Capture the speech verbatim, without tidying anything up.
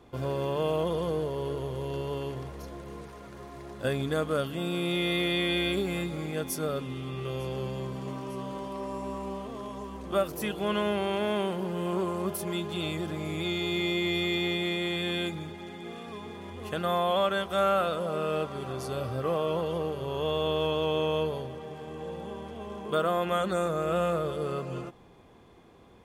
أين بقية الله؟ وقتی قنوت میگیری کنار قبر زهرا، برا منم